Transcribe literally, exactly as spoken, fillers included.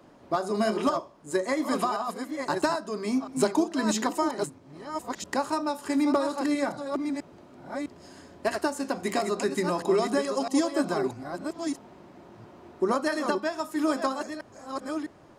ואז הוא אומר, לא, זה A ו-W, אתה אדוני זקוק למשקפיים. ככה מאבחנים בעיות ראייה. איך תעשה את הבדיקה הזאת לתינוק? הוא לא יודע אותיות עדיין. הוא לא יודע לדבר אפילו את ה...